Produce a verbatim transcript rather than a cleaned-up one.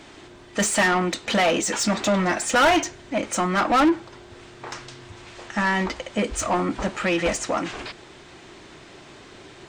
the sound plays. It's not on that slide, it's on that one, and it's on the previous one.